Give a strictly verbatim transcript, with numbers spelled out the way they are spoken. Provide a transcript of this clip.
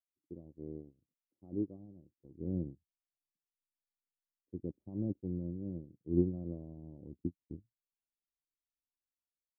라고 다리가 하나 있거든. 그게 밤에 보면은 우리나라 어디지?